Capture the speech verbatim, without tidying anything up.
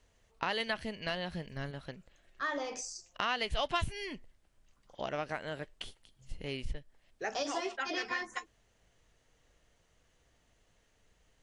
Alle nach hinten, alle nach hinten, alle nach hinten. Alex. Alex, aufpassen! Oh, da war gerade eine Rakete. Lass Ey, soll ich dir den ganzen...